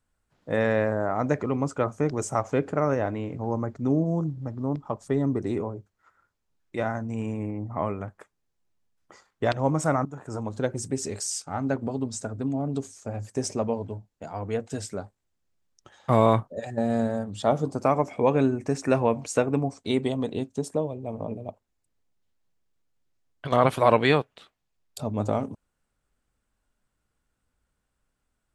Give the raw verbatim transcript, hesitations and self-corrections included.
آه عندك ايلون ماسك على فكره، بس على فكره يعني هو مجنون مجنون حرفيا بالاي اي. يعني هقول لك، يعني هو مثلا عندك زي ما قلت لك سبيس اكس، عندك برضه مستخدمه عنده في, في تسلا برضه، يعني عربيات تسلا. اه. آه مش عارف انت تعرف حوار التسلا هو بيستخدمه في ايه، بيعمل ايه في تسلا ولا ولا لا؟ انا اعرف العربيات. طب ما تعرف.